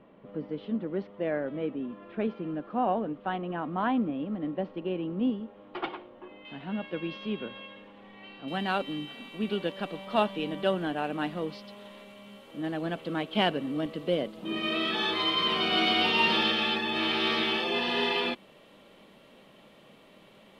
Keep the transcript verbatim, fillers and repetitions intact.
position to risk their maybe tracing the call and finding out my name and investigating me, I hung up the receiver. I went out and wheedled a cup of coffee and a donut out of my host. And then I went up to my cabin and went to bed.